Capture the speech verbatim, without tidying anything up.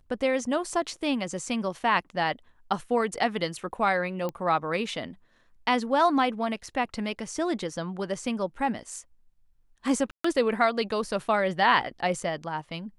But there is no such thing as a single fact that affords evidence requiring no corroboration. As well might one expect to make a syllogism with a single premise. I suppose they would hardly go so far as that, I said, laughing.